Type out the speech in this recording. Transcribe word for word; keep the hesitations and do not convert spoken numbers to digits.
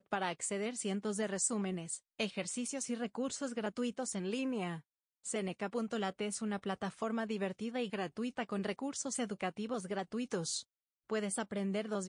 para acceder cientos de resúmenes, ejercicios y recursos gratuitos en línea. Seneca punto lat es una plataforma divertida y gratuita con recursos educativos gratuitos. Puedes aprender dos